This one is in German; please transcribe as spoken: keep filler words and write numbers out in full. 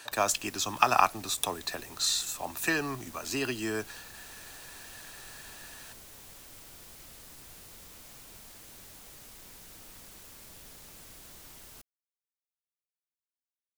Podcast geht es um alle Arten des Storytellings, vom Film über Serie,